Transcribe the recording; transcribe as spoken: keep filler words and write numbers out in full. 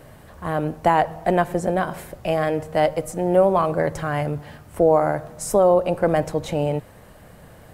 um, that enough is enough and that it's no longer time for slow incremental change.